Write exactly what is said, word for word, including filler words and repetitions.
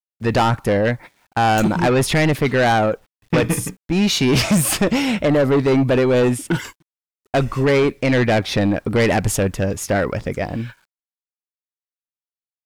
the doctor. Um, I was trying to figure out what species and everything, but it was a great introduction, a great episode to start with again.